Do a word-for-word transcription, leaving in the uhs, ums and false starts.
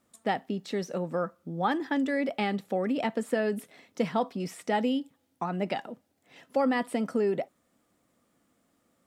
that features over one hundred forty episodes to help you study on the go. Formats include